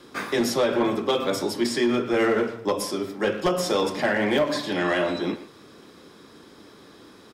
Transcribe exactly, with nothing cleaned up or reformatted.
Inside one of the blood vessels, we see that there are lots of red blood cells carrying the oxygen around in.